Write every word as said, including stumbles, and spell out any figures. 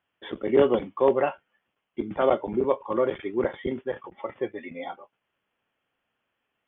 En su periodo en Cobra pintaba con vivos colores figuras simples con fuertes delineados.